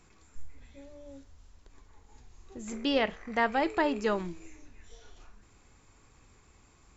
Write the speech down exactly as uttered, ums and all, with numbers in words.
сбер давай пойдем